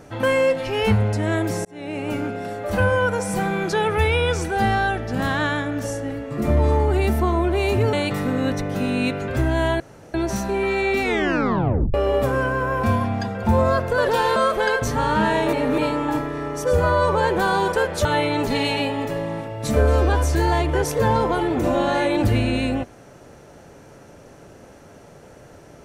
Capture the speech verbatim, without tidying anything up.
They keep dancing through the centuries, they're dancing. Oh, if only you they could keep dancing. What the hell the timing, slow and out of winding, too much like the slow unwinding.